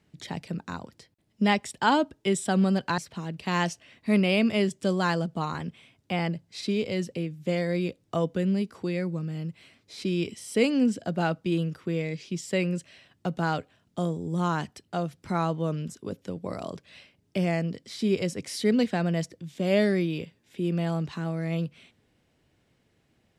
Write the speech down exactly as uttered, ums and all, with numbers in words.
check him out. Next up is someone that I podcast. Her name is Delilah Bond, and she is a very openly queer woman. She sings about being queer. She sings about a lot of problems with the world, and she is extremely feminist, very female empowering.